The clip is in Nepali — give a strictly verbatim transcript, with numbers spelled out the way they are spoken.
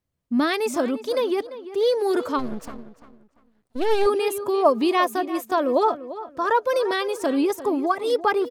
मानिसहरू किन यति मूर्ख हुन्छन्? यो युनेस्को विरासत स्थल हो तर पनि मानिसहरू यसको वरिपरि